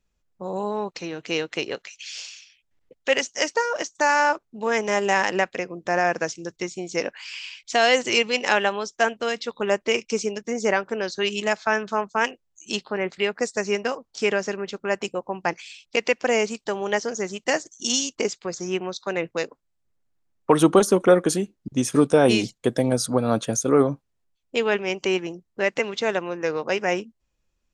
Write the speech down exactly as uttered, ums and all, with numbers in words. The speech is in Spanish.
Oh, ok, ok, ok, ok. Pero es- está, está buena la, la pregunta, la verdad, siéndote sincero. Sabes, Irving, hablamos tanto de chocolate que siéndote sincera, aunque no soy la fan, fan, fan, y con el frío que está haciendo, quiero hacerme un chocolatico con pan. ¿Qué te parece si tomo unas oncecitas y después seguimos con el juego? Por supuesto, claro que sí. Disfruta y Liz, que tengas buena noche. Hasta luego. igualmente, Irving. Cuídate mucho, hablamos luego. Bye, bye.